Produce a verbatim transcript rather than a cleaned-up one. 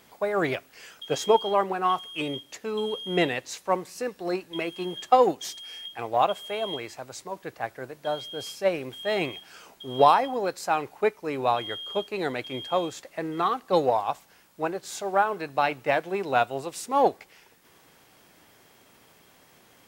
aquarium. The smoke alarm went off in two minutes from simply making toast. And a lot of families have a smoke detector that does the same thing. Why will it sound quickly while you're cooking or making toast and not go off when it's surrounded by deadly levels of smoke?